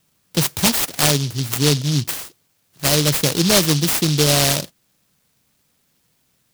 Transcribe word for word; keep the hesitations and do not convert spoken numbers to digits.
das passt eigentlich sehr gut, weil das ja immer so ein bisschen der